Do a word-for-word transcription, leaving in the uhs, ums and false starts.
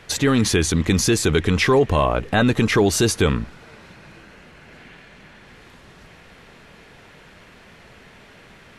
Steering system consists of a control pod and the control system.